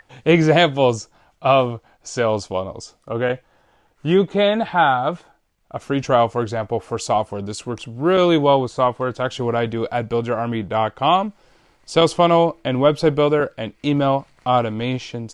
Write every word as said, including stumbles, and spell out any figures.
examples of sales funnels, okay? You can have a free trial, for example, for software. This works really well with software. It's actually what I do at build your army dot com. Sales funnel and website builder and email automation